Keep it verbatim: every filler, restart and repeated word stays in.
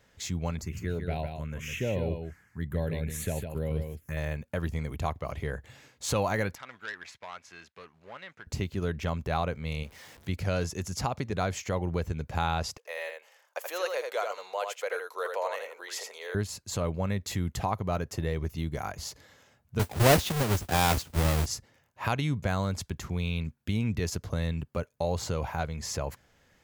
you wanted to hear about on the show regarding self-growth and everything that we talk about here. So I got a ton of great responses, but one in particular jumped out at me because it's a topic that I've struggled with in the past, and I feel like I've gotten a much better grip on it in recent years. So I wanted to talk about it today with you guys. The question that was asked was, how do you balance between being disciplined but also having self?